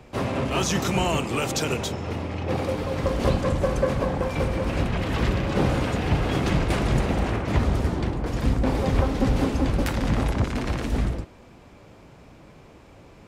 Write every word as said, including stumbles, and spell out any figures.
As you command, Lieutenant.